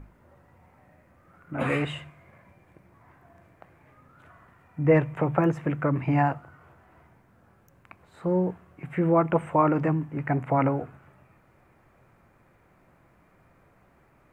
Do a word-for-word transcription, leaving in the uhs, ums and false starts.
Naresh. Their profiles will come here. So if you want to follow them, you can follow.